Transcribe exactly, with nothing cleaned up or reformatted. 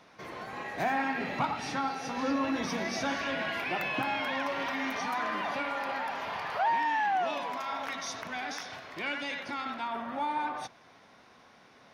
And Buckshot Saloon is in second. The Battle Orleans are in third. And Wolf Mountain Express, here they come now. Watch.